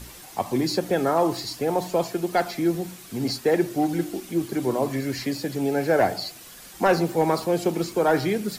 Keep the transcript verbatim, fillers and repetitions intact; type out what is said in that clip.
A Polícia Penal, o Sistema Socioeducativo, Ministério Público e o Tribunal de Justiça de Minas Gerais. Mais informações sobre os foragidos